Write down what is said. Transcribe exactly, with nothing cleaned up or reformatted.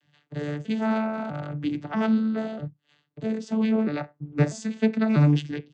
آآ فيها بيئة عمل آآ سوية والّا لأ؟ بس الفكرة إن أنا مش لاقي.